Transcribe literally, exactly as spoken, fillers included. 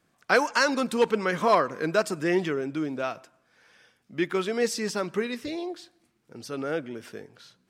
I, I'm going to open my heart, and that's a danger in doing that. Because you may see some pretty things and some ugly things.